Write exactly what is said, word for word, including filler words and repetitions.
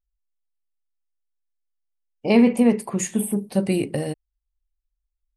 Evet, evet, kuşkusuz tabii.